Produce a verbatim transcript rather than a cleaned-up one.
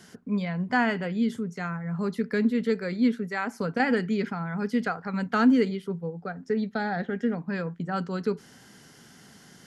年代的艺术家，然后去根据这个艺术家所在的地方，然后去找他们当地的艺术博物馆。就一般来说，这种会有比较多就